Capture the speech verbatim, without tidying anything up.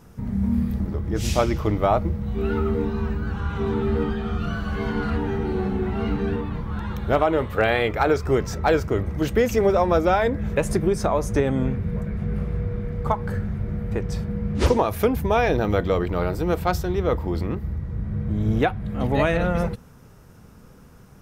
So, jetzt ein paar Sekunden warten. Na, war nur ein Prank. Alles gut, alles gut. Späßchen muss auch mal sein. Beste Grüße aus dem Cockpit. Guck mal, fünf Meilen haben wir, glaube ich, noch. Dann sind wir fast in Leverkusen. Ja, wobei...